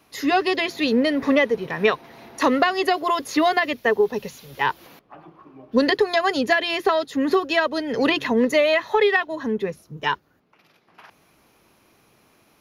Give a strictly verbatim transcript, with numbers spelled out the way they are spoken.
주역이 될 수 있는 분야들이라며 전방위적으로 지원하겠다고 밝혔습니다. 문 대통령은 이 자리에서 중소기업은 우리 경제의 허리라고 강조했습니다.